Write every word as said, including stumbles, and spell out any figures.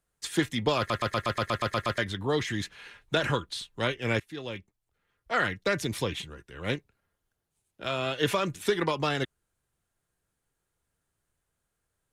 fifty bucks, bags of groceries, that hurts, right? And I feel like, all right, that's inflation right there, right? Uh, if I'm thinking about buying a